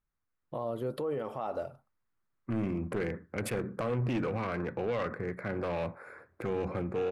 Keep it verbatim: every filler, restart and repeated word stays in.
哦，就多元化的。嗯，对，而且当地的话，你偶尔可以看到，就很多